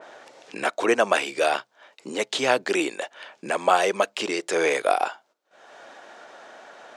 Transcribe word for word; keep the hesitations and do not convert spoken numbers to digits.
na kũrĩ na mahiga, nyeki ya green na maĩ makirĩte wega.